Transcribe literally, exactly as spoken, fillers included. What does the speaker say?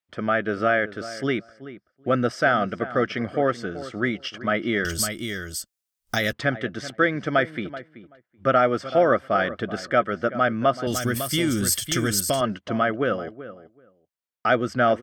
to my desire to sleep, when the sound of approaching horses reached my ears. I attempted to spring to my feet, but I was horrified to discover that my muscles refused to respond to my will. I was now